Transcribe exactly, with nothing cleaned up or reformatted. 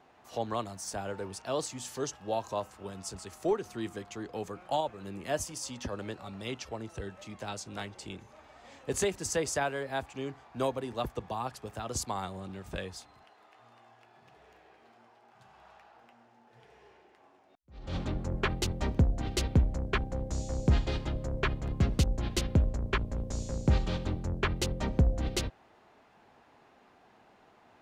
home run on Saturday was L S U's first walk-off win since a four to three victory over Auburn in the S E C tournament on May twenty-third, two thousand nineteen. It's safe to say Saturday afternoon, nobody left the box without a smile on their face.